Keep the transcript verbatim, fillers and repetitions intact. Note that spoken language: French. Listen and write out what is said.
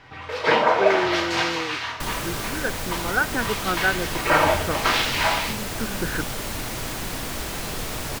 Et du coup, à ce moment-là, qu'indépendant n'était pas encore. Tout ce que je